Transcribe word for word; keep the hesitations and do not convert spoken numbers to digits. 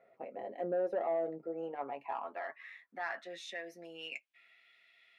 appointment. And those are all in green on my calendar. That just shows me